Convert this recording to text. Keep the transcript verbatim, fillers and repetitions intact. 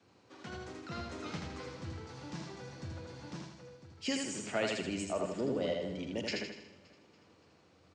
Here's a surprise release out of nowhere in the Metric